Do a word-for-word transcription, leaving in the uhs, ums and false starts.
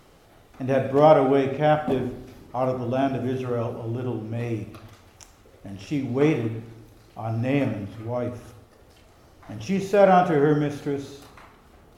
and had brought away captive out of the land of Israel a little maid. And she waited on Naaman's wife. And she said unto her mistress,